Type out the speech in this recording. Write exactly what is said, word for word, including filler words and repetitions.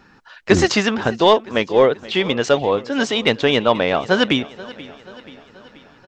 可是其实很多美国居民的生活真的是一点尊严都没有，甚至比